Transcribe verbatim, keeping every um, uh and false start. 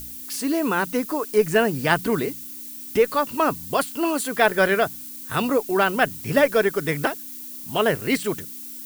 सिलेमातेको एकजना यात्रुले टेकअफमा बस्न अस्वीकार गरेर हाम्रो उडानमा ढिलाइ गरेको देख्दा मलाई रिस उठ्यो।